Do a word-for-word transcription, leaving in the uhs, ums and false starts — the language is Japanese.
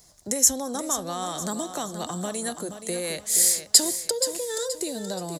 でその生が生感があまりなくって、ちょっとだけなんて言うんだろう